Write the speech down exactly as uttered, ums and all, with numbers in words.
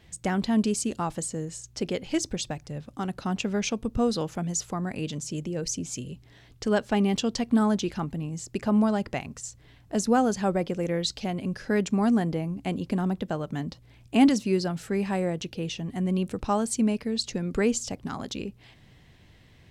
downtown D C offices to get his perspective on a controversial proposal from his former agency, the O C C, to let financial technology companies become more like banks, as well as how regulators can encourage more lending and economic development, and his views on free higher education and the need for policymakers to embrace technology.